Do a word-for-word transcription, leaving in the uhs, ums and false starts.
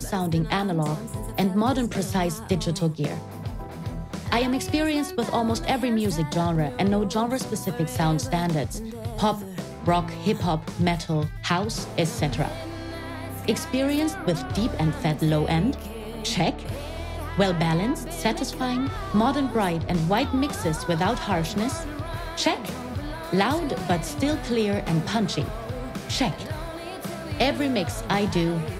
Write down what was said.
sounding analog and modern precise digital gear. I am experienced with almost every music genre and know genre-specific sound standards: pop, rock, hip-hop, metal, house, et cetera. Experienced with deep and fat low end? Check. Well-balanced, satisfying, modern bright and white mixes without harshness? Check. Loud but still clear and punchy? Check. Every mix I do